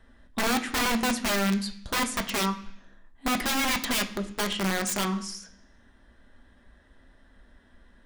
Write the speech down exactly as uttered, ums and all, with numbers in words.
On each one of these rounds, place a chop and cover the top with bechamel sauce.